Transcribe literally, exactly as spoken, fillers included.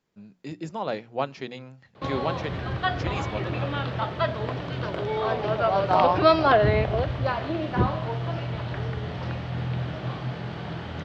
it, it's not like one training. Okay, one training. Training is important. 그만 말해.